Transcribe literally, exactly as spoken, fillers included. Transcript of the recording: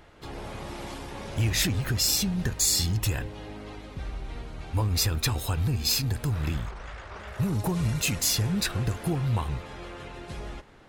也是一个新的起点。梦想召唤内心的动力，目光凝聚前程的光芒。